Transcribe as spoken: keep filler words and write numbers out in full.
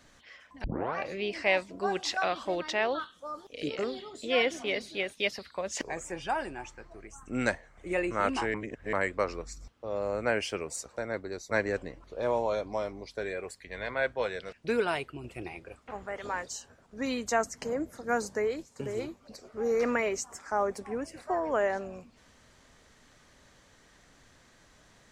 We have good uh, hotel. People? Yes, yes, yes, yes, of course. A se žali na što turisti? Ne. Je li ih znači, ima? Ima ih baš dosta. Uh, najviše Rusa. Najbolje su, najvjerniji. Evo ovo je moje mušterije Ruskinje. Nema je bolje. Do you like Montenegro? Oh, very much. We just came first day today. Mm-hmm. We amazed how it's beautiful and